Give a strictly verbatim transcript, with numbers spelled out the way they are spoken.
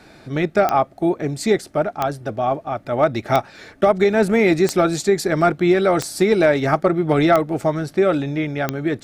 समेत आपको एमसीएक्स पर आज दबाव आता हुआ दिखा। टॉप गेनर्स में एजिस लॉजिस्टिक्स, एमआरपीएल और सेल यहां पर भी बढ़िया आउट परफॉर्मेंस थी और लिंडी इंडिया में भी